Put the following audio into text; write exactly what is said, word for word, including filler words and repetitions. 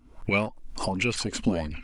Well, I'll just explain.